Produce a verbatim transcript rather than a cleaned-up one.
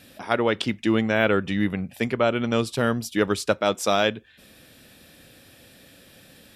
how do I keep doing that? Or do you even think about it in those terms? Do you ever step outside?